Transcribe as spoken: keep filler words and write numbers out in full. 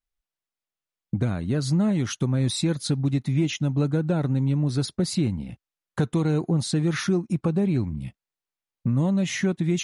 Да, я знаю, что мое сердце будет вечно благодарным Ему за спасение, которое Он совершил и подарил мне. Но насчет вечного